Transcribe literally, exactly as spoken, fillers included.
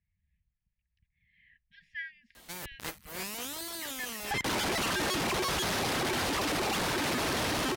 Och sen så...